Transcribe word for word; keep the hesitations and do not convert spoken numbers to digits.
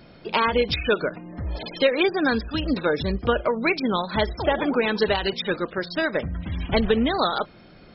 Added sugar. There is an unsweetened version, but original has seven grams of added sugar per serving, and vanilla